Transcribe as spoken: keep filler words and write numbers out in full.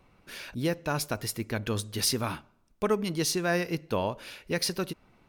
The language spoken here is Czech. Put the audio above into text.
Je ta statistika dost děsivá. Podobně děsivé je i to, jak se to